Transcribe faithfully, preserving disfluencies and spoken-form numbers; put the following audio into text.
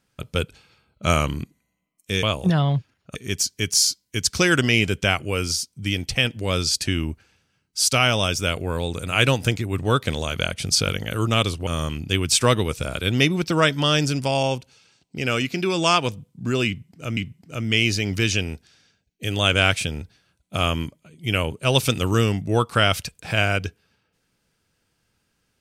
but um, it, well, no, it's it's it's clear to me that that was the intent was to stylize that world, and I don't think it would work in a live action setting, or not as well. Um, they would struggle with that, and maybe with the right minds involved, you know, you can do a lot with really I mean, amazing vision in live action. Um, you know, elephant in the room, Warcraft had